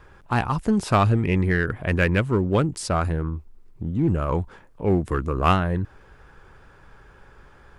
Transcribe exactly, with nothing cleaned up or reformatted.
I often saw him in here, and I never once saw him, you know, over the line.